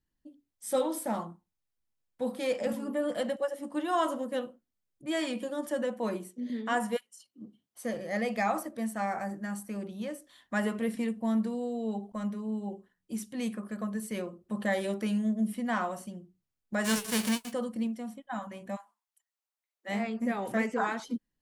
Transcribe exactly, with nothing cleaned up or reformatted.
Solução. Porque eu fico, Uhum. pergun- eu- depois eu fico curiosa, porque eu- e aí, o que aconteceu depois? Uhum. Às vezes cê- é legal você pensar as- nas teorias, mas eu prefiro quando quando explica o que aconteceu, porque aí eu tenho um, um final, assim. Mas eu sei que nem todo crime tem um final, né? Então, É, né? então, Faz mas eu acho, parte.